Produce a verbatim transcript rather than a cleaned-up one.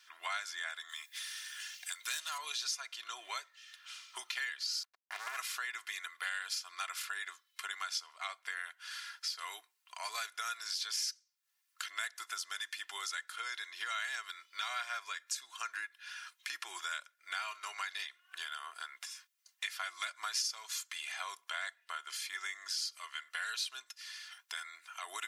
Why is he adding me? And then I was just like, you know what? Who cares? I'm not afraid of being embarrassed. I'm not afraid of putting myself out there. So all I've done is just connect with as many people as I could, and here I am. And now I have like two hundred people that now know my name, you know. And if I let myself be held back by the feelings of embarrassment, then I wouldn't